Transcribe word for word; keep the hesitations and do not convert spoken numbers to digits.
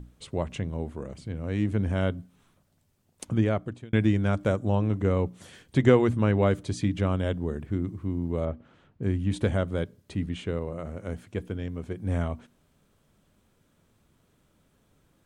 watching over us. You know, I even had the opportunity not that long ago to go with my wife to see John Edward, who who uh, used to have that T V show. Uh, I forget the name of it now.